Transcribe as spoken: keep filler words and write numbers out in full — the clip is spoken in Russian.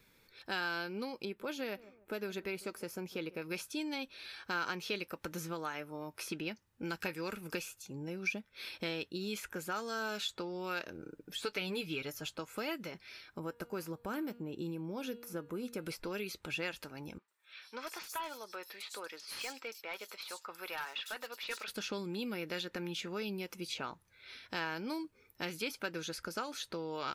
А, ну и позже Педро уже пересекся с Анхеликой в гостиной. А, Анхелика подозвала его к себе на ковер в гостиной уже и сказала, что что-то ей не верится, что Феде вот такой злопамятный и не может забыть об истории с пожертвованием. Ну вот оставила бы эту историю, зачем ты опять это все ковыряешь? Феде вообще просто шел мимо и даже там ничего и не отвечал. Ну, а здесь Феде уже сказал, что